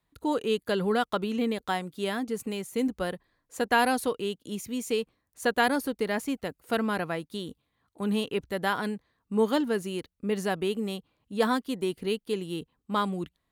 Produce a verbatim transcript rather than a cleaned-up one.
کو ایک کلہوڑا قبیلے نے قائم کیا جس نے سندھ پر ستارہ سو ایک عیسوی سے ستارہ سو تراسی تک فرمانروائی کی انہیں ابتداءً مغل وزیر مرزا بیگ نے یہاں کی دیکھ ریکھ کے لیے مامور